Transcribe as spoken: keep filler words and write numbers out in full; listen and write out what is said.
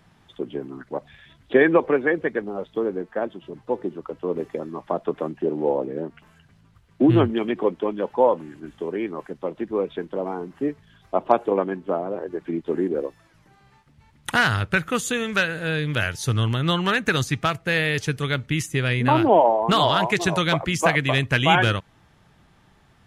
questo genere qua. Tenendo presente che nella storia del calcio sono pochi giocatori che hanno fatto tanti ruoli. Eh. Uno mm. è il mio amico Antonio Comi nel Torino, che è partito dal centravanti, ha fatto la mezzala ed è finito libero. Ah, percorso inver- inverso. Normal- normalmente non si parte centrocampisti e vai in avanti. No, no, no, anche no, centrocampista no, va, che va, diventa va, libero.